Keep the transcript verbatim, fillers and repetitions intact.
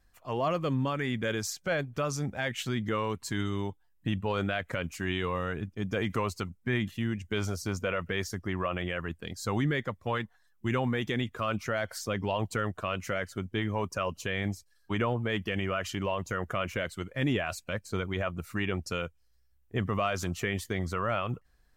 a lot of the money that is spent doesn't actually go to people in that country, or it, it, it goes to big, huge businesses that are basically running everything. So we make a point. We don't make any contracts, like long-term contracts with big hotel chains. We don't make any actually long-term contracts with any aspect so that we have the freedom to improvise and change things around.